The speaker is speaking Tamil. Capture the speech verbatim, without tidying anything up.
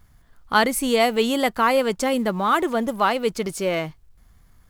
அரிசிய வெயில்ல காய வச்சா இந்த மாடு வந்து வாய் வச்சிடுச்சே.